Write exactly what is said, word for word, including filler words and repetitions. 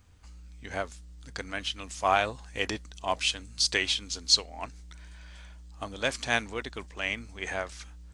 you have the conventional File, Edit, Option, Stations, and so on. On the left hand vertical plane we have